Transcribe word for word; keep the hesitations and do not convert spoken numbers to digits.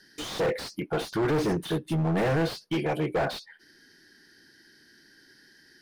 secs i pastures entre timonedes i garrigars.